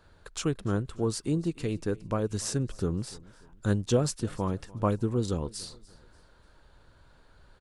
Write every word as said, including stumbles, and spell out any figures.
Treatment was indicated by the symptoms and justified by the results.